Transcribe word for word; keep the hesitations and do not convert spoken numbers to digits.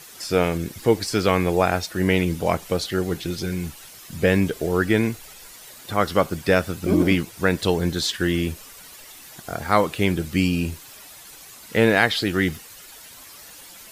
It um, focuses on the last remaining blockbuster, which is in Bend, Oregon. It talks about the death of the Ooh. movie rental industry, uh, how it came to be, and it actually re-